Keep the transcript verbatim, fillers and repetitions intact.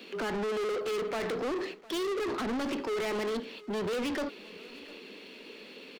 కర్నూలులో ఏర్పాటుకు కేంద్రం అనుమతి కోరామని నివేదిక